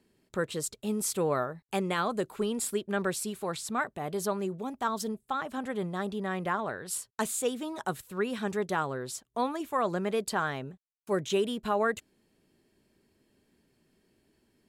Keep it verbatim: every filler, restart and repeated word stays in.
purchased in-store. And now the Queen Sleep Number C four Smart Bed is only one thousand five hundred ninety-nine dollars. A saving of three hundred dollars, only for a limited time. For J D Power...